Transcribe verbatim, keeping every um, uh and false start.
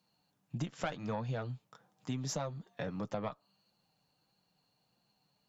deep fried ngoh hiang, dim sum, and murtabak.